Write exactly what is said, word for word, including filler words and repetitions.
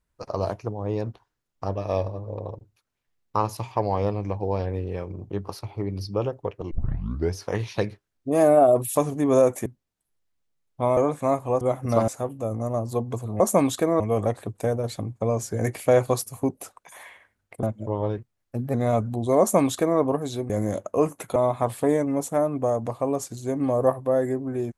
على أكل معين، على على صحة معينة، اللي هو يعني يبقى صحي بالنسبة لك، ولا بس في أي حاجة؟ يعني أنا الفترة دي بدأت، أنا قررت إن أنا خلاص بقى إحنا صح. هبدأ إن أنا أظبط الموضوع. أصلا المشكلة إن موضوع الأكل بتاعي ده، عشان خلاص يعني كفاية فاست فود كده. برافو عليك. الدنيا هتبوظ. أنا أصلا المشكلة إن أنا بروح الجيم، يعني قلت كان حرفيا مثلا ب- بخلص الجيم أروح بقى أجيب لي